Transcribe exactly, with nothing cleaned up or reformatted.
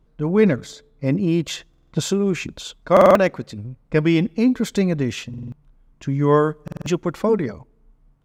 the winners, and each the solutions. Carbon equity can be an interesting addition to your portfolio.